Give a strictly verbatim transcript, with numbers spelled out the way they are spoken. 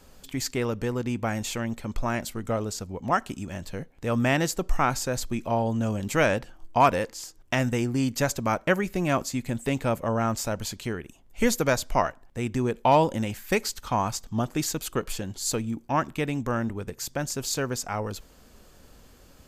scalability by ensuring compliance regardless of what market you enter. They'll manage the process we all know and dread, audits, and they lead just about everything else you can think of around cybersecurity. Here's the best part. They do it all in a fixed cost monthly subscription, so you aren't getting burned with expensive service hours.